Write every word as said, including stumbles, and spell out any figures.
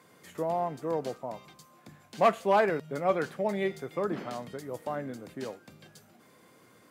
Strong, durable pump. Much lighter than other twenty-eight to thirty pounds that you'll find in the field.